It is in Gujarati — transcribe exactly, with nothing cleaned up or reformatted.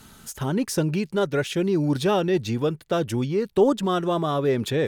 સ્થાનિક સંગીતના દૃશ્યની ઊર્જા અને જીવંતતા જોઈએ તો જ માનવામાં આવે એમ છે.